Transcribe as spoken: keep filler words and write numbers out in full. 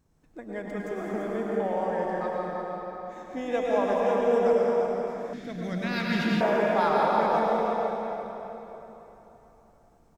แต่เงินทุนมันไม่พอเลยครับพี่จะพอไปเที่ยวพูดกับหัวหน้าพี่ได้หรือเปล่า